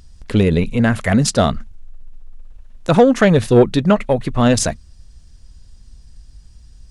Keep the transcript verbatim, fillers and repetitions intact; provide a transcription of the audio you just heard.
clearly in Afghanistan. The whole train of thought did not occupy a second.